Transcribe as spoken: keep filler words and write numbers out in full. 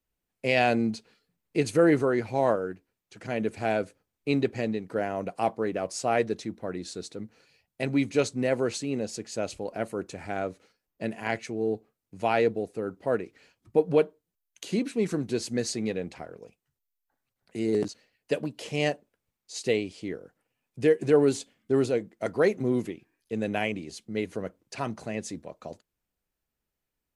And it's very, very hard to kind of have independent ground operate outside the two-party system. And we've just never seen a successful effort to have an actual viable third party. But what keeps me from dismissing it entirely is that we can't stay here. There, there was there was a, a great movie in the nineties made from a Tom Clancy book called